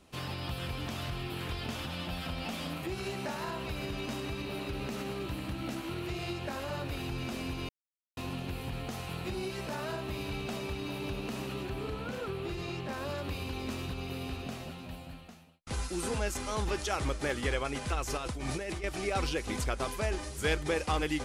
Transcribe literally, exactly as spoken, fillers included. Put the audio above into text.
Ուզում ես անվճար մտնել Երևանի տասը ակումբներ և լիարժեք լիցքաթափվել, ձեռք բեր անելիք